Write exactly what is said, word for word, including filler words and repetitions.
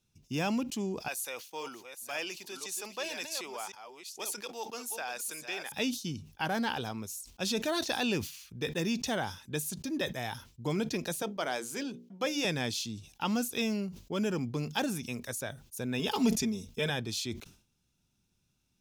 Ya mutu a Sao Paulo bayan likitoci sun bayyana cewa wasu gaɓoɓinsa sun daina aiki a ranar Alhamis. A shekara ta alif da ɗari tara da sittin da ɗaya, gwamnatin ƙasar Brazil bayyana shi a matsayin wani rumbun arzikin ƙasar, sannan ya mutu ne yana da shekaru